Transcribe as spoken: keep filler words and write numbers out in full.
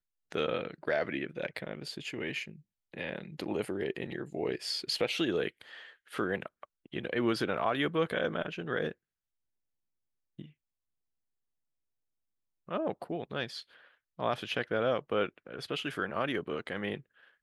the gravity of that kind of a situation and deliver it in your voice, especially like for an, you know, it was in an audiobook, I imagine, right? Ye- Oh, cool, nice. I'll have to check that out, but especially for an audiobook, I mean,